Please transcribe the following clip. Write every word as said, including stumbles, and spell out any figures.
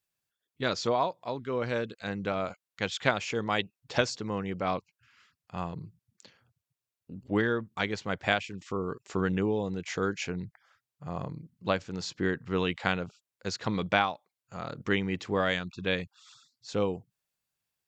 Yeah, so I'll I'll go ahead and uh, just kind of share my testimony about um, where I guess my passion for for renewal in the church and um, life in the spirit really kind of has come about, uh, bringing me to where I am today. So